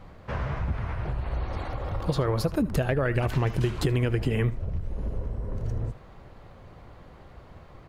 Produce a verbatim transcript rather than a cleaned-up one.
Oh, sorry, was that the dagger I got from like the beginning of the game?